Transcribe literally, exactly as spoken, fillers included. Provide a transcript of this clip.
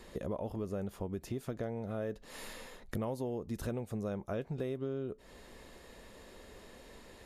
aber auch über seine V B T-Vergangenheit. Genauso die Trennung von seinem alten Label.